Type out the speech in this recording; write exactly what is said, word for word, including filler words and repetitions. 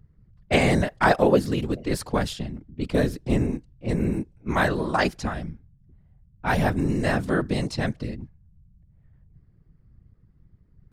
And I always lead with this question because in in my lifetime, I have never been tempted